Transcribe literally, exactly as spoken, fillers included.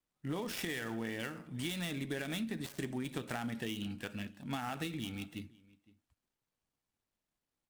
Lo shareware viene liberamente distribuito tramite internet, ma ha dei limiti.